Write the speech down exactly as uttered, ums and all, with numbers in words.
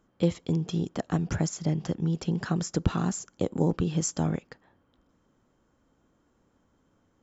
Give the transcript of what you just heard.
If indeed the unprecedented meeting comes to pass, it will be historic.